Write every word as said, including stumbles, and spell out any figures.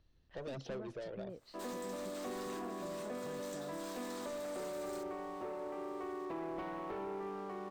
I think that's totally fair enough.